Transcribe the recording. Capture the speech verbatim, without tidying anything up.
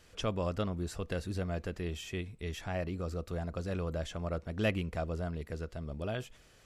Csaba, a Danubius Hotels üzemeltetési és há er igazgatójának az előadása maradt meg leginkább az emlékezetemben, Balázs.